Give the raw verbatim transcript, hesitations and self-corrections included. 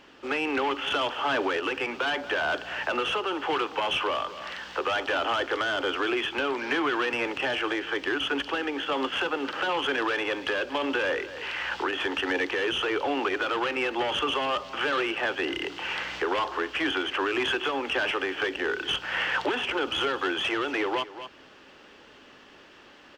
Main north-south highway linking Baghdad and the southern port of Basra. The Baghdad High Command has released no new Iranian casualty figures since claiming some seven thousand Iranian dead Monday. Recent communiques say only that Iranian losses are very heavy. Iraq refuses to release its own casualty figures. Western observers here in the Iraq